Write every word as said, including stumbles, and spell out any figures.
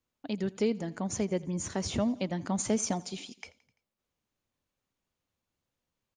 Est doté d'un conseil d'administration et d'un conseil scientifique.